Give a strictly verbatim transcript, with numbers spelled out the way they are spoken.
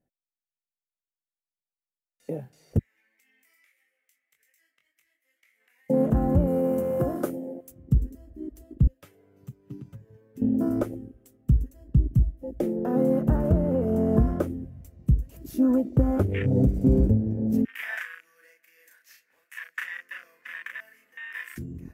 Yeah. You with that?